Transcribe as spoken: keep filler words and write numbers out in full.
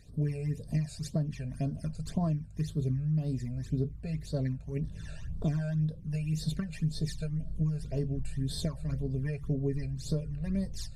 with air suspension, and at the time this was amazing. This was a big selling point, and the suspension system was able to self-level the vehicle within certain limits.